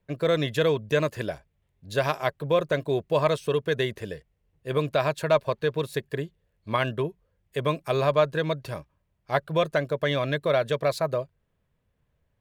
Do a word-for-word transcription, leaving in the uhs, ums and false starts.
ତାଙ୍କର ନିଜର ଉଦ୍ୟାନ ଥିଲା, ଯାହା ଆକବର ତାଙ୍କୁ ଉପହାର ସ୍ୱରୂପେ ଦେଇଥିଲେ, ଏବଂ ତାହା ଛଡା ଫତେପୁର ସିକ୍ରି, ମାଣ୍ଡୁ ଏବଂ ଆହ୍ଲାବାଦରେ ମଧ୍ୟ ଆକବର ତାଙ୍କ ପାଇଁ ଅନେକ ରାଜପ୍ରାସାଦ